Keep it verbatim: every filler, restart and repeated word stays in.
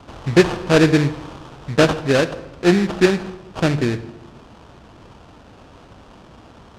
bis heute dem Gastwerk in den Tempel.